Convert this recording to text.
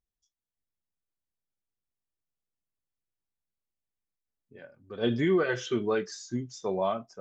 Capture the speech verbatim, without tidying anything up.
Yeah, but I do actually like Suits a lot.